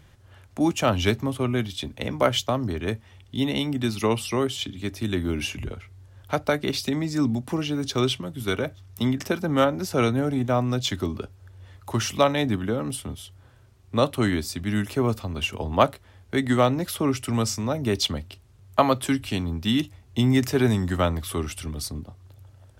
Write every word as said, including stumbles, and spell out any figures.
Bu uçan jet motorlar için en baştan beri yine İngiliz Rolls-Royce şirketiyle görüşülüyor. Hatta geçtiğimiz yıl bu projede çalışmak üzere İngiltere'de mühendis aranıyor ilanına çıkıldı. Koşullar neydi biliyor musunuz? NATO üyesi bir ülke vatandaşı olmak ve güvenlik soruşturmasından geçmek. Ama Türkiye'nin değil, İngiltere'nin güvenlik soruşturmasından.